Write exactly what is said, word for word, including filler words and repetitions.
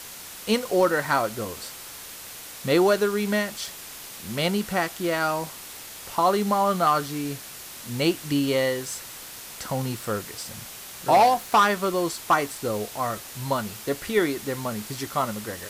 in order how it goes. Mayweather rematch, Manny Pacquiao, Paulie Malignaggi, Nate Diaz, Tony Ferguson. Right. All five of those fights, though, are money. They're period, they're money, because you're Conor McGregor.